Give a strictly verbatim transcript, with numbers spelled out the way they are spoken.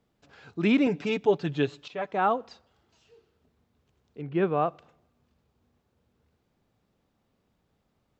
leading people to just check out and give up.